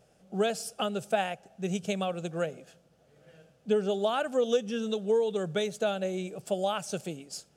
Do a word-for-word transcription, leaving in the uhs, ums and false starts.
rests on the fact that he came out of the grave. There's a lot of religions in the world that are based on a philosophies.